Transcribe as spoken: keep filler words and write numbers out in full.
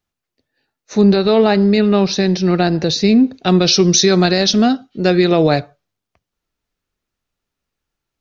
Fundador l'any mil nou-cents noranta-cinc amb Assumpció Maresma de VilaWeb.